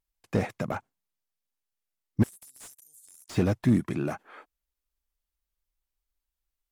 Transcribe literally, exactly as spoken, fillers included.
tehtävä. Sillä tyypillä